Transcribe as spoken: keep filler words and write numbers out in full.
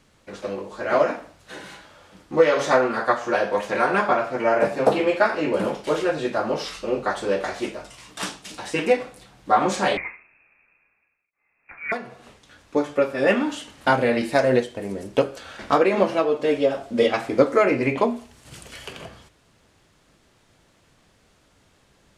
Los tengo que coger ahora. Voy a usar una cápsula de porcelana para hacer la reacción química y bueno, pues necesitamos un cacho de calcita. Así que vamos a ir. Bueno, pues procedemos a realizar el experimento. Abrimos la botella de ácido clorhídrico.